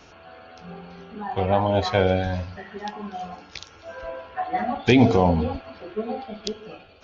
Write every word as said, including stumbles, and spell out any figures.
El programa ese de Lincoln.